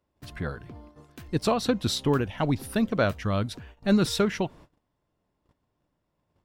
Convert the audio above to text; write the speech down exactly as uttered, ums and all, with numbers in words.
its purity. It's also distorted how we think about drugs and the social